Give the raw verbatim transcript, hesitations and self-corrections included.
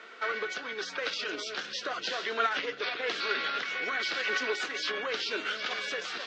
In between the stations, start jogging when I hit the pavement. Ran straight into a situation.